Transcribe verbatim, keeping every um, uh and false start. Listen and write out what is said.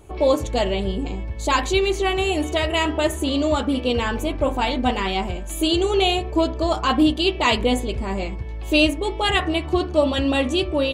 Post कर रही हैं। साक्षी मिश्रा ने इंस्टाग्राम पर सीनू अभी के नाम से प्रोफाइल बनाया है। सीनू ने खुद को अभी की टाइग्रेस लिखा है। फेसबुक पर अपने खुद को मनमर्जी क्वीन